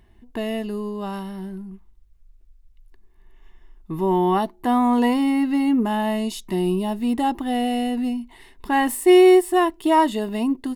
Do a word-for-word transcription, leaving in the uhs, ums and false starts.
pelo ar. Voa tão leve, mas tem a vida breve, precisa que haja vento